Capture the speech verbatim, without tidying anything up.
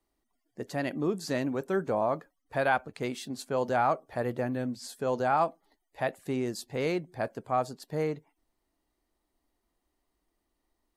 The tenant moves in with their dog, pet applications filled out, pet addendums filled out, pet fee is paid, pet deposits paid.